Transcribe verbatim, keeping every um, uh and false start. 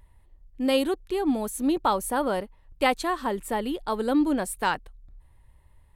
नैऋत्य मोसमी पावसावर त्याच्या हालचाली अवलंबून असतात.